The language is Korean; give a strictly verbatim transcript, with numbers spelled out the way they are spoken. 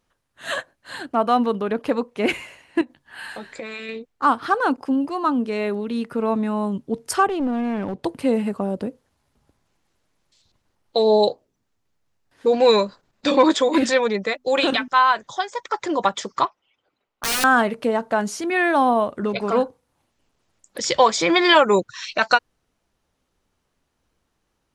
나도 한번 노력해볼게. 오케이. 아, 하나 궁금한 게, 우리 그러면 옷차림을 어떻게 해가야 돼? 어, 너무, 너무 좋은 질문인데? 우리 약간 컨셉 같은 거 맞출까? 아, 이렇게 약간 시뮬러 약간, 룩으로? 시, 어, 시밀러 룩. 약간